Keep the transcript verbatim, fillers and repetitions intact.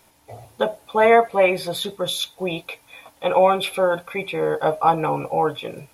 The player plays a Super Squeak, an orange-furred creature of unknown origin.